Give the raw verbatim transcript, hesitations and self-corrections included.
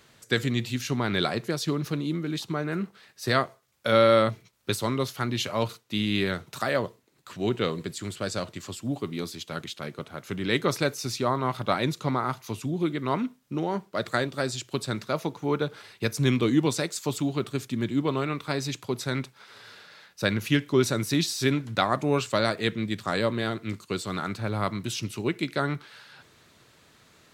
Definitiv schon mal eine Light-Version von ihm, will ich es mal nennen. Sehr äh, besonders fand ich auch die Dreierquote und beziehungsweise auch die Versuche, wie er sich da gesteigert hat. Für die Lakers letztes Jahr noch hat er eins Komma acht Versuche genommen, nur bei dreiunddreißig Prozent Trefferquote. Jetzt nimmt er über sechs Versuche, trifft die mit über neununddreißig Prozent. Seine Field Goals an sich sind dadurch, weil er eben die Dreier mehr einen größeren Anteil haben, ein bisschen zurückgegangen.